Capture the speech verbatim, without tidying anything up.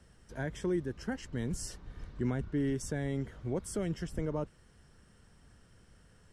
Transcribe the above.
Actually, the trash bins, you might be saying, what's so interesting about